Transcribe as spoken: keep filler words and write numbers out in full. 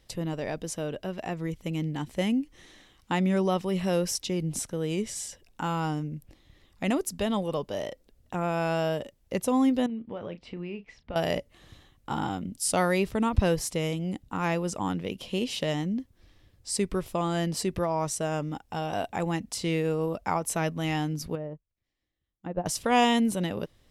to another episode of Everything and Nothing. I'm your lovely host, Jaden Scalise. Um, I know it's been a little bit. Uh, it's only been, what, like two weeks? But um, sorry for not posting. I was on vacation. Super fun, super awesome. Uh, I went to Outside Lands with my best friends, and it was